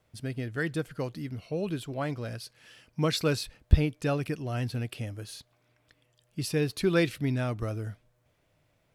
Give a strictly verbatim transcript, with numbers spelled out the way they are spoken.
It's making it very difficult to even hold his wine glass, much less paint delicate lines on a canvas. He says, "Too late for me now, brother."